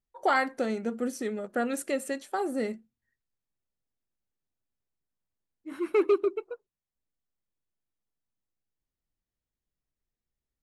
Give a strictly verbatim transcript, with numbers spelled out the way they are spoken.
quarto ainda por cima, pra não esquecer de fazer.